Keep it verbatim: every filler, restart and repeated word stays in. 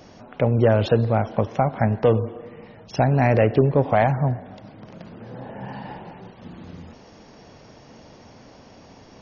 trong giờ sinh hoạt Phật Pháp hàng tuần. Sáng nay đại chúng có khỏe không?